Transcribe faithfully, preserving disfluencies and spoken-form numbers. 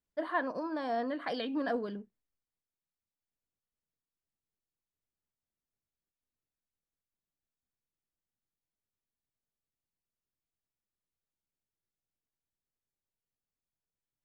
نلحق نقوم ن- نلحق العيد من اوله.